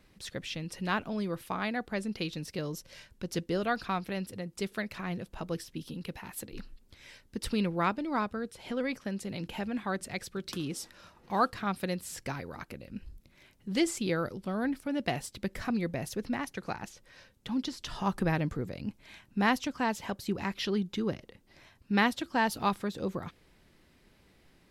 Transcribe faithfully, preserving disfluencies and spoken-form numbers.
subscription to not only refine our presentation skills, but to build our confidence in a different kind of public speaking capacity. Between Robin Roberts, Hillary Clinton, and Kevin Hart's expertise, our confidence skyrocketed. This year, learn from the best to become your best with Masterclass. Don't just talk about improving. Masterclass helps you actually do it. Masterclass offers over